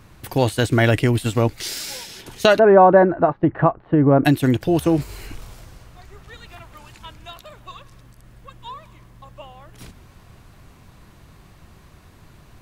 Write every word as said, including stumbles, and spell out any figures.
Of course, there's melee kills as well. So there we are then. That's the cut to um, entering the portal. Are you really gonna ruin another hood? What are you, a bard?